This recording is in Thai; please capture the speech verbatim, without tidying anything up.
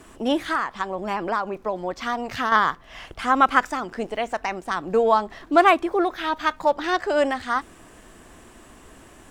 นี่ค่ะทางโรงแรมเรามีโปรโมชั่นค่ะถ้ามาพักสามคืนจะได้สแตมป์สามดวงเมื่อไหร่ที่คุณลูกค้าพักครบห้าคืนนะคะ